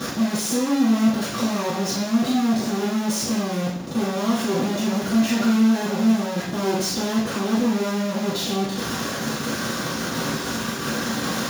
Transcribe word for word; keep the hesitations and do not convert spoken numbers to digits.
And a silver lamp of cloud was mounting into the luminous sky, to the awful edge of the country green overwhelmed by its dark, forever rolling hurricane.